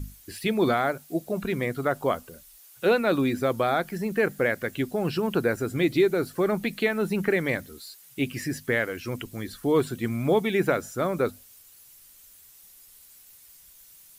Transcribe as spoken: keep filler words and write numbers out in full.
estimular o cumprimento da cota. Ana Luísa Baques interpreta que o conjunto dessas medidas foram pequenos incrementos e que se espera, junto com o esforço de mobilização das